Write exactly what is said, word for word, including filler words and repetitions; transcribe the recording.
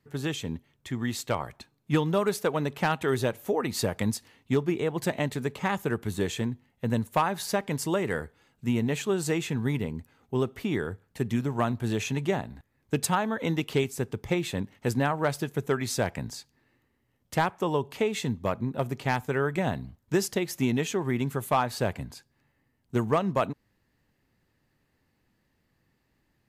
position to restart. You'll notice that when the counter is at forty seconds, you'll be able to enter the catheter position, and then five seconds later, the initialization reading will appear to do the run position again. The timer indicates that the patient has now rested for thirty seconds. Tap the location button of the catheter again. This takes the initial reading for five seconds. The run button